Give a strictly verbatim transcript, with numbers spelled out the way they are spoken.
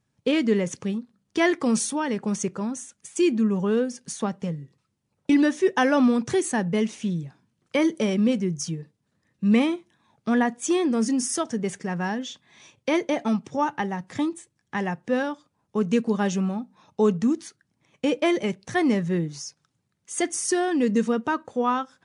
et de l'esprit, quelles qu'en soient les conséquences, si douloureuses soient-elles. Il me fut alors montré sa belle-fille. Elle est aimée de Dieu, mais on la tient dans une sorte d'esclavage. Elle est en proie à la crainte, à la peur, au découragement, au doute, et elle est très nerveuse. Cette sœur ne devrait pas croire